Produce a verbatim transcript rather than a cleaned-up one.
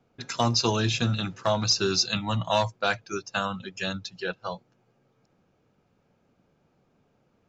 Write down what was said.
He accepted consolation in promises and went off back to the town again to get help.